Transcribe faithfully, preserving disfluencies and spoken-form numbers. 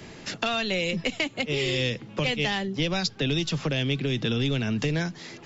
Ole. Eh, porque ¿Qué tal? Llevas, te lo he dicho fuera de micro y te lo digo en antena,